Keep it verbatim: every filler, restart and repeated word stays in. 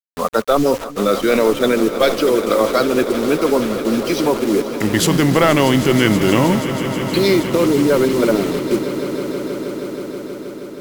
Acá estamos en la ciudad de Nueva York en el despacho trabajando en este momento con, con muchísimo frío. Empezó temprano, intendente, ¿no? Sí, todos los días vengo a la...